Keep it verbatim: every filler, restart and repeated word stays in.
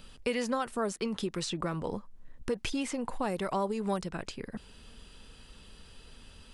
It is not for us innkeepers to grumble, but peace and quiet are all we want about here.